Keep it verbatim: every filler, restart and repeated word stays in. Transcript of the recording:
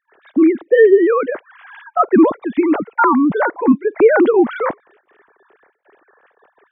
Min säger gör det. Att det måste finnas andra kompletterande orsaker.